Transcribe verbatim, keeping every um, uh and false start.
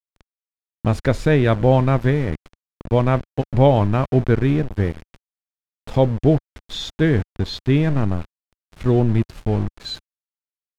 Man ska säga bana väg, bana, bana och bered väg. Ta bort stötestenarna från mitt folks